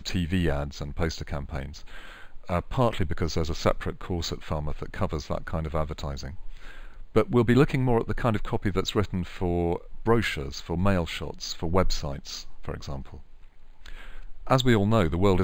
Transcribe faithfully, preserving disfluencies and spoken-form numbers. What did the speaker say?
T V ads and poster campaigns, uh, partly because there's a separate course at Falmouth that covers that kind of advertising. But we'll be looking more at the kind of copy that's written for brochures, for mail shots, for websites, for example. As we all know, the world